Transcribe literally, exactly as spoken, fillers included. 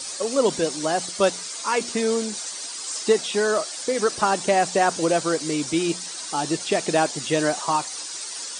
a little bit less, but iTunes, Stitcher, favorite podcast app, whatever it may be, uh, just check it out, Degenerate Hawk